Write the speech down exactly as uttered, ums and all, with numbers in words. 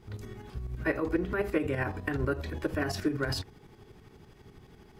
I opened my Fig app and looked at the fast food restaurant.